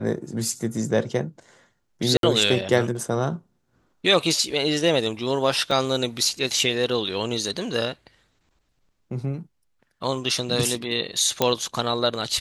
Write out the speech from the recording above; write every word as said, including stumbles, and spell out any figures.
Hani bisiklet izlerken. Güzel Bilmiyorum, hiç oluyor denk ya. geldi mi sana? Yok, hiç ben izlemedim. Cumhurbaşkanlığının bisiklet şeyleri oluyor. Onu izledim de. Hı hı. Onun dışında Bis öyle bir spor kanallarını açıp